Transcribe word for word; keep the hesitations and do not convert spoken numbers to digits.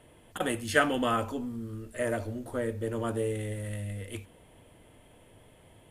Vabbè, diciamo, ma com- era comunque bene o male